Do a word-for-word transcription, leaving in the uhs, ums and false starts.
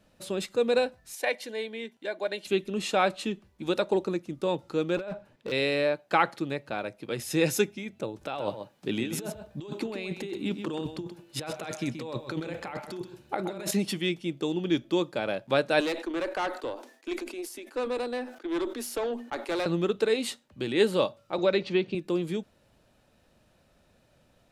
câmera, set name, e agora a gente vem aqui no chat e vou estar colocando aqui então a câmera é cacto, né, cara, que vai ser essa aqui então, tá, ó, beleza? Dou aqui um enter e pronto, já tá aqui então a câmera cacto. Agora se a gente vir aqui então no monitor, cara, vai estar ali a câmera cacto, ó. Clica aqui em si câmera, né, primeira opção, aquela é a número três, beleza, ó. Agora a gente vem aqui então em view